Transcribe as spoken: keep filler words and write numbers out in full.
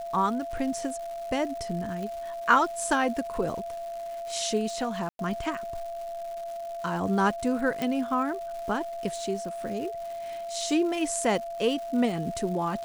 on the prince's bed tonight, outside the quilt, she shall have my tap. I'll not do her any harm, but if she's afraid, she may set eight men to watch